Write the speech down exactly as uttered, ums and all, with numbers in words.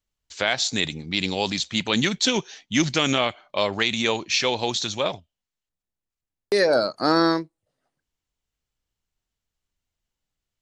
Fascinating meeting all these people. And you too, you've done a, a radio show host as well. Yeah. Um,